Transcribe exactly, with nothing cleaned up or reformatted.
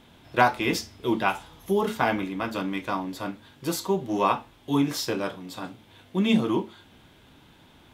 राकेश एउटा पोर फ्यामिलीमा जन्मेका हुन्छन् जसको बुवा ओइल सेलर हुन्छन्। उनीहरू